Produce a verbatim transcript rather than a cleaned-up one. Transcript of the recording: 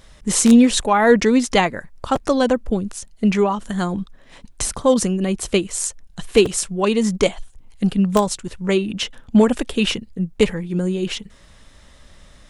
The senior squire drew his dagger, cut the leather points, and drew off the helm, disclosing the knight's face, a face white as death, and convulsed with rage, mortification, and bitter humiliation.